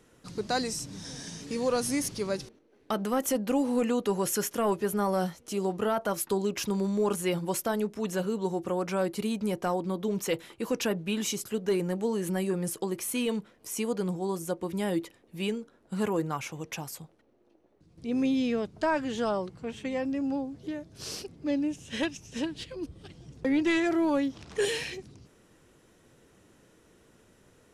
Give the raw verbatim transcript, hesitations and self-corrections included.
Пытались его разыскивать. А двадцять другого лютого сестра упізнала тіло брата в столичному морзі. В останню путь загиблого проводжають рідні та однодумці. І хоча більшість людей не були знайомі з Олексієм, всі в один голос запевняють – він – герой нашого часу. І мені його так жалко, що я не можу. Я... мене серце зжимає. Він герой.